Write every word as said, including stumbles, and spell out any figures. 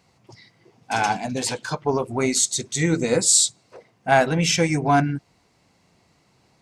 Uh, and there's a couple of ways to do this. Uh, let me show you one